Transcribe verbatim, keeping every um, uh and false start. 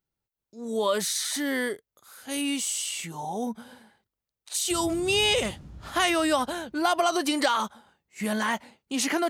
我是黑熊，救命！哎呦呦，拉布拉多警长，原来你是看到